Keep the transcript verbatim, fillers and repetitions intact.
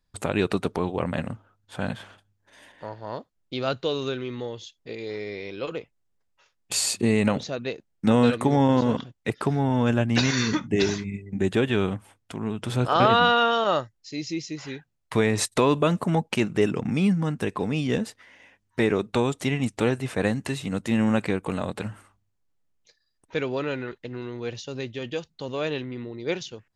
gustar y otro te puede jugar menos, ¿sabes? Ajá. Y va todo del mismo eh, lore. Eh, O no, sea, de, no, de es los mismos como, personajes. es como el anime de, de JoJo. ¿Tú, tú sabes cuál es? Ah, sí, sí, sí, sí. Pues todos van como que de lo mismo, entre comillas, pero todos tienen historias diferentes y no tienen una que ver con la otra. Pero bueno, en, el- en un universo de JoJo, todo en el mismo universo.